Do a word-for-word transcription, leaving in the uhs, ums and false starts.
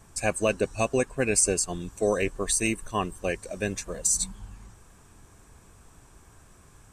have led to public criticism for a perceived conflict of interest.